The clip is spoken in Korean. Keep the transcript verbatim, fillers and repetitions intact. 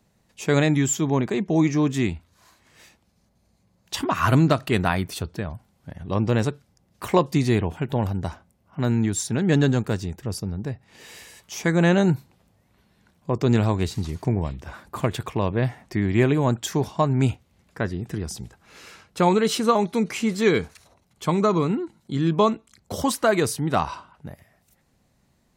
최근에 뉴스 보니까 이 보이 조지 참 아름답게 나이 드셨대요. 네, 런던에서 클럽 디제이로 활동을 한다 하는 뉴스는 몇 년 전까지 들었었는데 최근에는 어떤 일을 하고 계신지 궁금합니다. 컬처 클럽의 Do You Really Want to Hunt Me?까지 들으셨습니다. 자, 오늘의 시사 엉뚱 퀴즈 정답은 일 번 코스닥이었습니다. 네.